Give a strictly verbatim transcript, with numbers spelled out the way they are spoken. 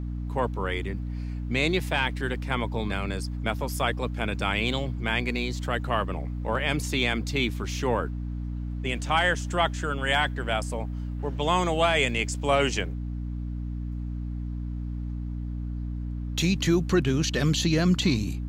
Incorporated manufactured a chemical known as methylcyclopentadienyl manganese tricarbonyl, or M C M T for short. The entire structure and reactor vessel were blown away in the explosion. T two produced M C M T,